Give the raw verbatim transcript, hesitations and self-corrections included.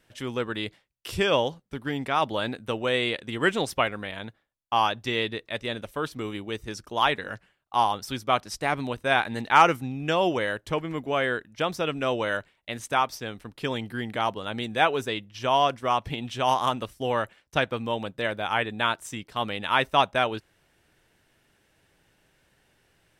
Statue of Liberty kill the Green Goblin the way the original Spider-Man uh, did at the end of the first movie with his glider. Um, so he's about to stab him with that, and then out of nowhere, Tobey Maguire jumps out of nowhere and stops him from killing Green Goblin. I mean, that was a jaw-dropping, jaw-on-the-floor type of moment there that I did not see coming. I thought that was